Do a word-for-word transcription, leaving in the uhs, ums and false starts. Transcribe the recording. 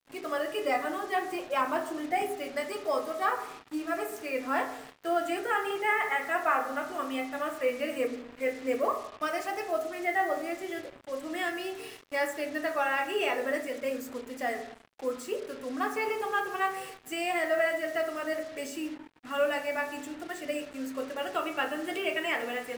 কি তোমাদেরকে দেখানো যাক যে আমার চুলটা স্ট্রেটনার দিয়ে কতটা কীভাবে স্ট্রেট হয়। তো যেহেতু আমি এটা একা পারবো না, তো আমি একটা আমার ফ্রেন্ডের হেল্প হেল্প নেবো। তোমাদের সাথে প্রথমে যেটা বলতে চাইছি, প্রথমে আমি হেয়ার স্ট্রেটনারটা করার আগেই অ্যালোভেরা জেলটা ইউজ করতে চাই করছি। তো তোমরা চাইলে তোমরা তোমরা যে অ্যালোভেরা জেলটা তোমাদের বেশি ভালো লাগে বা কিছু তোমরা সেটাই ইউজ করতে পারো। তো আমি পতঞ্জলির এখানে অ্যালোভেরা জেল